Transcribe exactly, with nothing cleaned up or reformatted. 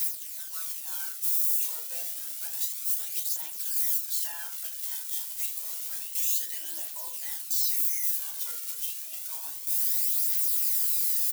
that we've been working on for a bit, and I'd like to, like to thank the staff and, and, and the people that were interested in it at both ends uh, for, for keeping it going.